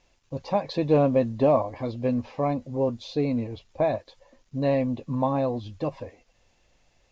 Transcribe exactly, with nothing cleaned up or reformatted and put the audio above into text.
A taxidermied dog has been Frank Wood Senior's pet, named Miles Duffy.